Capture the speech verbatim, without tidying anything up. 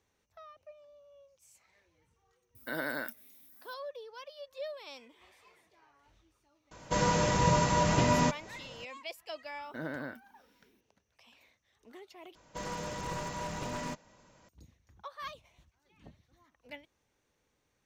Uh. Cody, what are you doing? Crunchy, you're a Visco girl. Uh. Okay, I'm gonna try to. Oh, hi. I'm gonna.